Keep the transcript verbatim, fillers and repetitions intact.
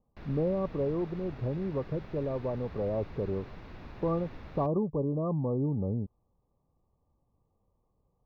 મેં આ પ્રયોગને ઘણી વખત ચલાવવાનો પ્રયાસ કર્યો, પણ સારું પરિણામ મળ્યું નહીં.